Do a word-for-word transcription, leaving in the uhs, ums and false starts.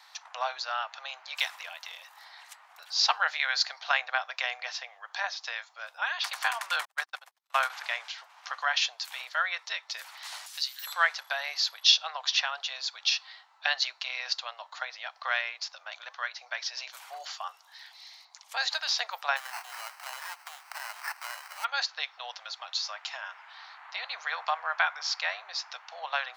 blows up. I mean, you get the idea. Some reviewers complained about the game getting repetitive, but I actually found the rhythm and flow of the game's progression to be very addictive, as you liberate a base, which unlocks challenges, which earns you gears to unlock crazy upgrades that make liberating bases even more fun. Most of the single-player I mostly ignore them as much as I can. The only real bummer about this game is the poor loading